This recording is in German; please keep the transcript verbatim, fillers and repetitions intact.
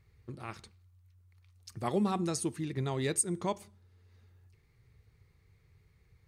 und acht. Warum haben das so viele genau jetzt im Kopf?